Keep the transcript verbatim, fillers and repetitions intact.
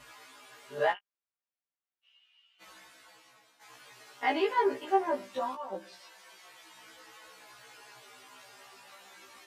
And even even her dogs.